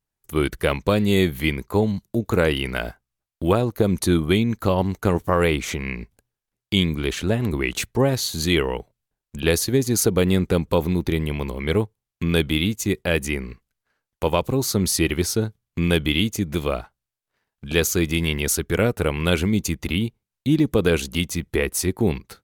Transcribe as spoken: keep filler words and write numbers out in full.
Компания Vincom Ukraina. Welcome to Vincom Corporation. English Language Press zero. Для связи с абонентом по внутреннему номеру наберите один. По вопросам сервиса наберите два. Для соединения с оператором нажмите три или подождите пять секунд.